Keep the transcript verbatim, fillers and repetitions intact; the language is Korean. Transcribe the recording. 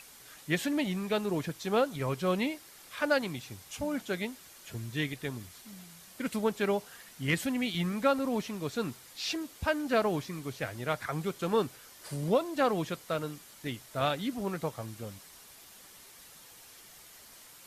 예수님은 인간으로 오셨지만 여전히 하나님이신 초월적인 존재이기 때문이죠. 그리고 두 번째로 예수님이 인간으로 오신 것은 심판자로 오신 것이 아니라 강조점은 구원자로 오셨다는 데 있다. 이 부분을 더 강조합니다.